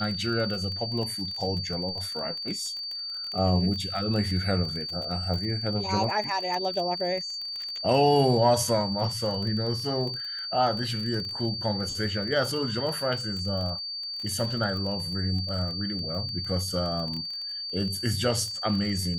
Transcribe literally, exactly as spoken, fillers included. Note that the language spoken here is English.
Nigeria, there's a popular food called jollof rice, um, mm-hmm. which I don't know if you've heard of it. Uh, have you heard of yeah, jollof? Yeah, I've had it. I love jollof rice. Oh, awesome, awesome. You know, so uh, this should be a cool conversation. Yeah, so jollof rice is uh is something I love really uh, really well because um it's it's just amazing.